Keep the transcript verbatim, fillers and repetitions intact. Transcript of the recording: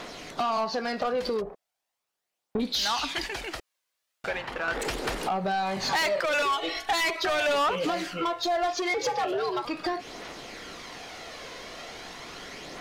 Oh, sei mai entrati tu? Mitch? No. Ancora entrato. Vabbè. Eccolo, eccolo. Ma, ma c'è la silenziata blu, ma che cazzo?